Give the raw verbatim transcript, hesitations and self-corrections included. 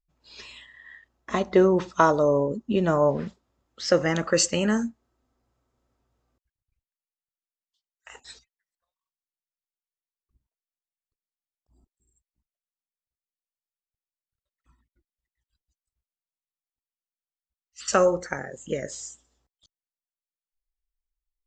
I do follow, you know, Savannah Christina. Soul Ties, yes.